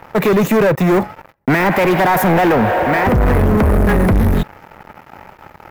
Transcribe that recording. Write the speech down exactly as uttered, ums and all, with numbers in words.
अकेली क्यों रहती हो? मैं तेरी तरह सिंगल हूँ। मैं